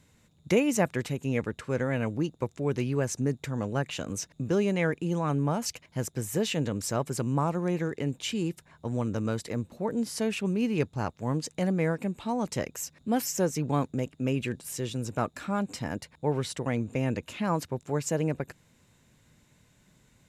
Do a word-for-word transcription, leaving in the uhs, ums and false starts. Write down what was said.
Days after taking over Twitter and a week before the U S midterm elections, billionaire Elon Musk has positioned himself as a moderator-in-chief of one of the most important social media platforms in American politics. Musk says he won't make major decisions about content or restoring banned accounts before setting up a